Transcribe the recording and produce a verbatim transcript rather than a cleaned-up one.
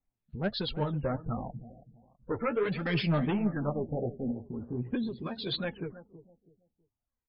Lexus One dot com. For further information on these and other pedal thermal switches, visit LexisNexis.